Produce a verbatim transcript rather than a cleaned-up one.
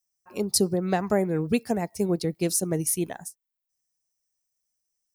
into remembering and reconnecting with your gifts and medicinas.